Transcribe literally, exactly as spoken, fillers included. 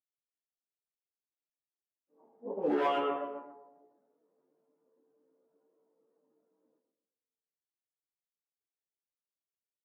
One.